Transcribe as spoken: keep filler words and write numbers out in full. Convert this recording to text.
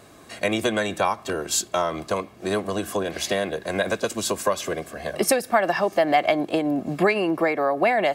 And even many doctors um, don't, they don't really fully understand it. And that, that was so frustrating for him. So it's part of the hope then that in, in bringing greater awareness,